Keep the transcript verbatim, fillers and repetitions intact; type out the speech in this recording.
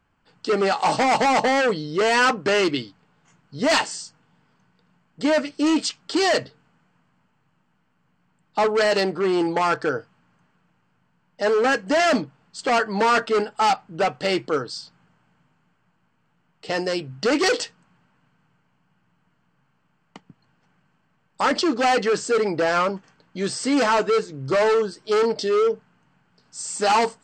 Give me a, oh, yeah, baby. Yes. Give each kid a red and green marker and let them start marking up the papers. Can they dig it? Aren't you glad you're sitting down? You see how this goes into self